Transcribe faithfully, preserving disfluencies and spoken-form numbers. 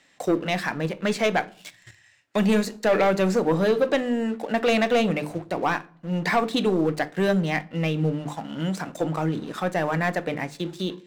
คุกเนี่ยค่ะไม่ไม่ใช่แบบบางทีเราจะรู้สึกว่าเฮ้ยก็เป็นนักเลงนักเลงอยู่ในคุกแต่ว่าเท่าที่ดูจากเรื่องนี้ในมุมของสังคมเกาหลีเข้าใจว่าน่าจะเป็นอาชีพที่